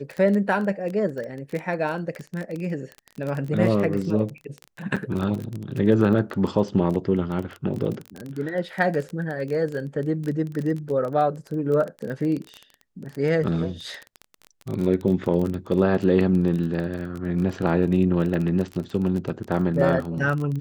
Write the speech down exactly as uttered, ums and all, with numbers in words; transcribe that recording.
كفايه ان انت عندك اجازه، يعني في حاجه عندك اسمها اجازه، احنا ما عندناش اه حاجه اسمها بالظبط. اجازه. آه، الأجازة هناك بخصم على طول، أنا عارف الموضوع ده. ما عندناش حاجه اسمها اجازه، انت دب دب دب ورا بعض طول الوقت، مفيش ما آه. فيهاش. الله يكون في عونك والله، هتلاقيها من ال من الناس العيانين ولا من الناس نفسهم اللي انت هتتعامل ده معاهم. التعامل